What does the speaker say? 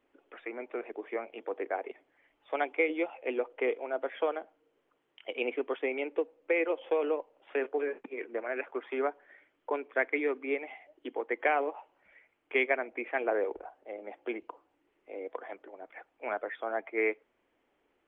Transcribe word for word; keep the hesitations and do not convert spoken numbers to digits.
procedimientos de ejecución hipotecaria. Son aquellos en los que una persona inicia el procedimiento, pero solo se puede ir de manera exclusiva contra aquellos bienes hipotecados que garantizan la deuda. Eh, me explico. Eh, por ejemplo, una, una persona que